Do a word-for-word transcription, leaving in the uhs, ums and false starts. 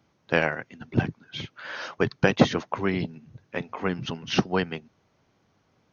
there in the blackness, with patches of green and crimson swimming.